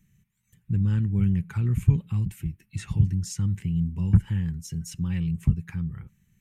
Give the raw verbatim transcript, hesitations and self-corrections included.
The man wearing a colorful outfit is holding something in both hands and smiling for the camera.